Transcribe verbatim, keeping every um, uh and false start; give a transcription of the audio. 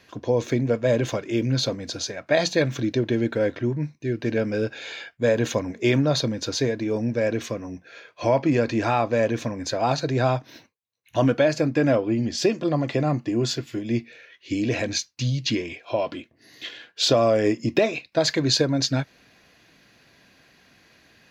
skulle prøve at finde, hvad, hvad er det for et emne, som interesserer Bastian, fordi det er jo det, vi gør i klubben. Det er jo det der med, hvad er det for nogle emner, som interesserer de unge, hvad er det for nogle hobbyer, de har, hvad er det for nogle interesser, de har. Og med Bastian, den er jo rimelig simpel, når man kender ham. Det er jo selvfølgelig hele hans D J-hobby. Så øh, i dag, der skal vi simpelthen snakke